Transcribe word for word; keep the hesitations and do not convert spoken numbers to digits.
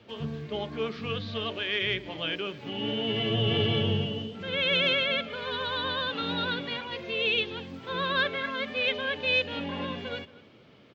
Tant que je serai près de vous. C'est comme un vertige, un vertige qui me prend tout.